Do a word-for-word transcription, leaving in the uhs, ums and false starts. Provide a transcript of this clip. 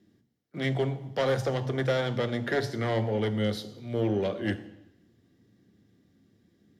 niin kuin paljastamatta mitä enempää, niin Kirsty Naum oli myös mulla ykkönen.